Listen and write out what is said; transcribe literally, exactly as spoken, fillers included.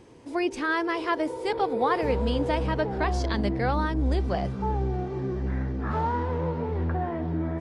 Every time I have a sip of water, it means I have a crush on the girl I'm live with.